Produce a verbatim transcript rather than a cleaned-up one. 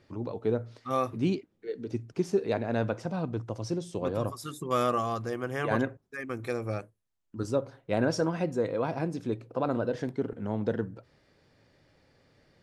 قلوب أو كده، اه دي بتتكسر يعني أنا باكسبها بالتفاصيل الصغيرة. بتفاصيل صغيرة، اه دايما هي الماتشات يعني دايما كده فعلا. بالظبط، يعني مثلا واحد زي واحد هانزي فليك، طبعا انا ما اقدرش انكر ان هو مدرب